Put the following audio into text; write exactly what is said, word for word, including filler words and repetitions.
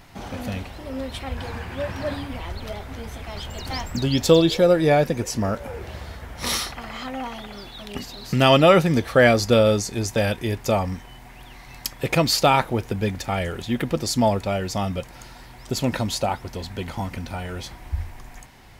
I think. I'm going to try to get it. What, what do you have? Do you think I should get that? The utility trailer? Yeah, I think it's smart. Uh, how do I understand? Now, another thing the Kraz does is that it um, it comes stock with the big tires. You can put the smaller tires on, but this one comes stock with those big honking tires.